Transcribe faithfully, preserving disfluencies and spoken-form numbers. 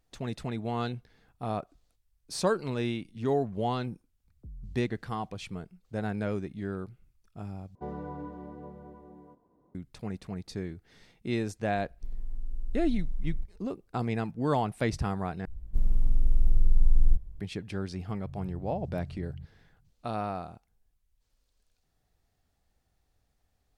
twenty twenty-one. Uh, certainly, your one big accomplishment that I know that you're uh, twenty twenty-two is that, yeah, you you look. I mean, I'm, we're on FaceTime right now. Championship jersey hung up on your wall back here. Uh,